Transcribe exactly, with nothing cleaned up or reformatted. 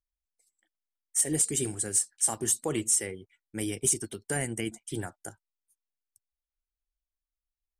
Selles küsimuses saab just politsei meie esitatud tõendeid hinnata.